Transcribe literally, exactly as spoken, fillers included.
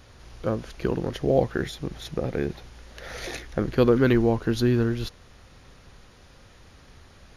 I've killed a bunch of walkers, that's about it. I haven't killed that many walkers either, just